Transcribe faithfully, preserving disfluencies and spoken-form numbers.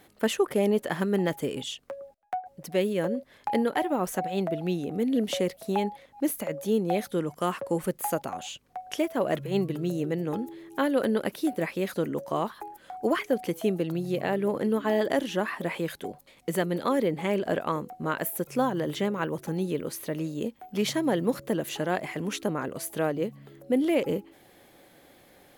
فشو كانت أهم النتائج؟ تبين إنه أربعة وسبعين بالمية من المشاركين مستعدين ياخدوا لقاح كوفيد تسعة عشر، ثلاثة وأربعين بالمية منهم قالوا إنه أكيد رح ياخدوا اللقاح، وواحد وثلاثين بالمية قالوا إنه على الأرجح رح ياخدوه. إذا منقارن هاي الأرقام مع استطلاع للجامعة الوطنية الأسترالية اللي شمل مختلف شرائح المجتمع الأسترالي، منلاقي